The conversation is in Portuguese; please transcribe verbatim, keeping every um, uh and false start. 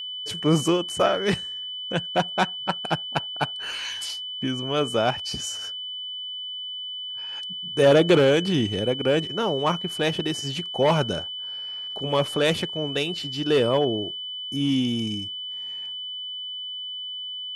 tipo os outros, sabe? Fiz umas artes. Era grande, era grande. Não, um arco e flecha desses de corda, com uma flecha com dente de leão e